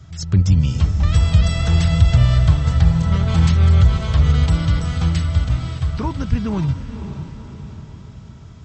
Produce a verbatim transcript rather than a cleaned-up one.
с пандемией. Трудно придумать